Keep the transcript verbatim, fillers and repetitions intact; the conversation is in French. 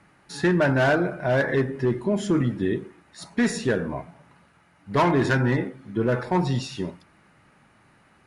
Semanal a été consolidé spécialement dans les années de la transition.